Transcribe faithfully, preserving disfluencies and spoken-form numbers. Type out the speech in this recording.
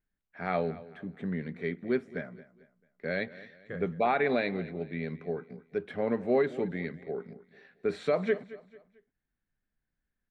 how to communicate with them. Okay? Okay. The body language will be important. The tone of voice will be important. The subject